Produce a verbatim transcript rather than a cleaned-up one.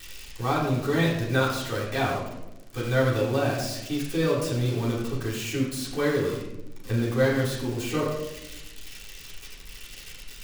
Rodney Grant did not strike out, but nevertheless, he failed to meet one of Hooker's shoots squarely in the grammar school short